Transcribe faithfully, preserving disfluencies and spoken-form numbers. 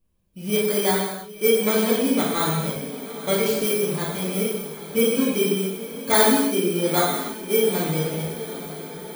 یہ قلعہ ایک مذہبی مقام ہے اور اس کے احاطے میں ہندو دیوی کالی کے لیے وقف ایک مندر ہے۔